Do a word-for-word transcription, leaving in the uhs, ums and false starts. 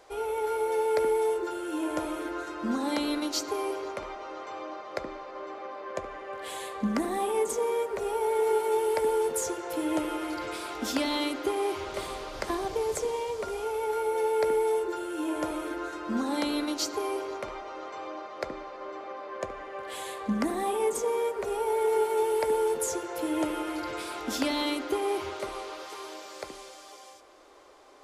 Мои мечты наедине теперь, я и ты, объединение. Мои мечты наедине теперь, я и ты.